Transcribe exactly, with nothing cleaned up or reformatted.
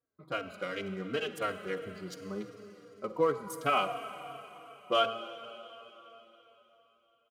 Sometimes starting and your minutes aren't there consistently. Of course, it's tough, but